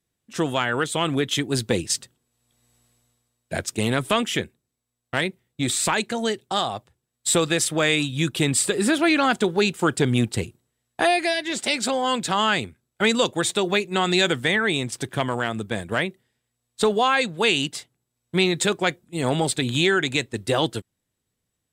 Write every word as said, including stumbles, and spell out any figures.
virus on which it was based. That's gain of function, right? You cycle it up so this way you can, st- is this way you don't have to wait for it to mutate? It just takes a long time. I mean, look, we're still waiting on the other variants to come around the bend, right? So why wait? I mean, it took like, you know, almost a year to get the Delta.